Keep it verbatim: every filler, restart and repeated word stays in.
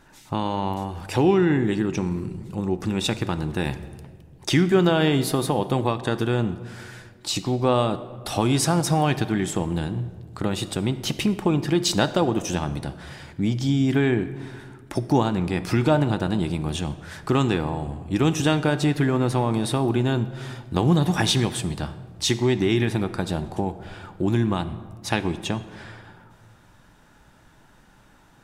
어, 겨울 얘기로 좀 오늘 오프닝을 시작해봤는데, 기후변화에 있어서 어떤 과학자들은 지구가 더 이상 상황을 되돌릴 수 없는 그런 시점인 티핑 포인트를 지났다고도 주장합니다. 위기를 복구하는 게 불가능하다는 얘기인 거죠. 그런데요, 이런 주장까지 들려오는 상황에서 우리는 너무나도 관심이 없습니다. 지구의 내일을 생각하지 않고 오늘만 살고 있죠.